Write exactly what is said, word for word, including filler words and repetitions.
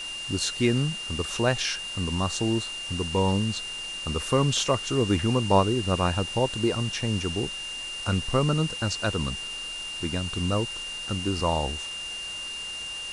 The skin and the flesh and the muscles and the bones and the firm structure of the human body that I had thought to be unchangeable and permanent as adamant began to melt and dissolve.